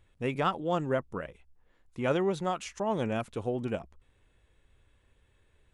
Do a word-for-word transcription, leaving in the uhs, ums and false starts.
They got one rep ray. The other was not strong enough to hold it up.